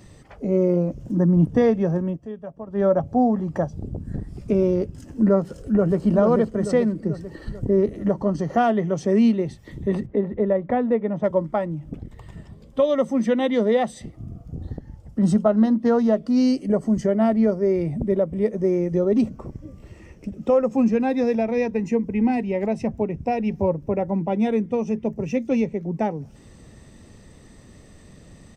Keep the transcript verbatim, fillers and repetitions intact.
eh, de ministerios, del Ministerio de Transporte y Obras Públicas, eh, los, los legisladores los, presentes, los, los, eh, los concejales, los ediles, el, el, el alcalde que nos acompaña, todos los funcionarios de ACE, principalmente hoy aquí los funcionarios de, de, la, de, de Obelisco, todos los funcionarios de la red de atención primaria, gracias por estar y por, por acompañar en todos estos proyectos y ejecutarlos.